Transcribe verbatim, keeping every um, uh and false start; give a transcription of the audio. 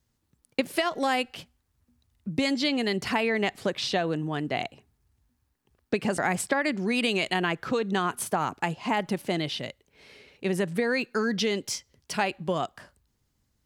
It felt like binging an entire Netflix show in one day because I started reading it and I could not stop. I had to finish it. It was a very urgent type book.